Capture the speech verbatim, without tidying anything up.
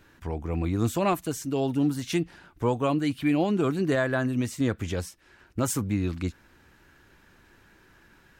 programı. Yılın son haftasında olduğumuz için programda iki bin on dördün değerlendirmesini yapacağız. Nasıl bir yıl geçti?